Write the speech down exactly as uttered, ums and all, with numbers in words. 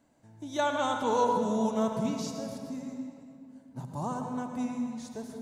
για να το έχουν απίστευτοι, να πάνε απίστευτοι.